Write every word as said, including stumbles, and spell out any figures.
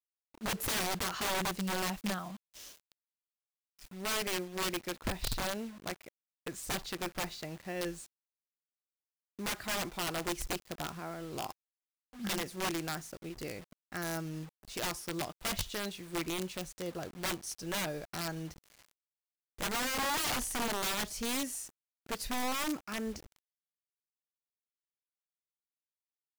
would say about how you're living your life now? Really, really good question. Like, it's such a good question, because my current partner, we speak about her a lot, mm. and it's really nice that we do. Um, she asks a lot of questions. She's really interested, like, wants to know, and there are a lot of similarities between them, and